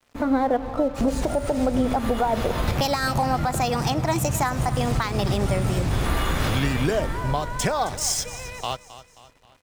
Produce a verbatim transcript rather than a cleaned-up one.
Pangarap ko, gusto ko pong maging abogado. Kailangan kong mapasa yung entrance exam pati yung panel interview. Lilet Matias at